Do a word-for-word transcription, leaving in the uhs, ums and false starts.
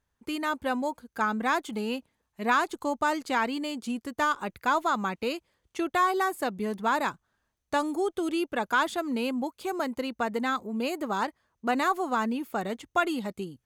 તેના પ્રમુખ કામરાજને રાજગોપાલાચારીને જીતતા અટકાવવા માટે ચૂંટાયેલા સભ્યો દ્વારા તંગુતુરી પ્રકાશમને મુખ્યમંત્રી પદના ઉમેદવાર બનાવવાની ફરજ પડી હતી.